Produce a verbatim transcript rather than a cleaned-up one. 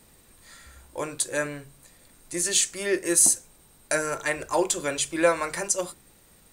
Und ähm, dieses Spiel ist äh, ein Autorennspieler, man kann es auch